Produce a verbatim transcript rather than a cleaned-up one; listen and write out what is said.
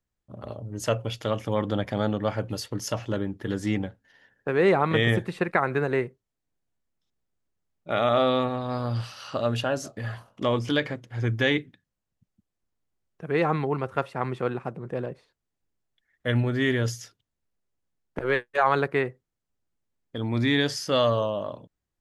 آه، من ساعة ما اشتغلت برضه أنا كمان، والواحد مسحول سحلة بنت لذينة. طب ايه يا عم، انت سبت إيه؟ الشركه عندنا ليه؟ آه آه، مش عايز. لو قلت لك هت... هتتضايق. طب ايه يا عم، قول ما تخافش يا عم، مش هقول لحد، ما تقلقش. المدير يا اسطى. طب ايه عمل لك ايه؟ المدير يا اسطى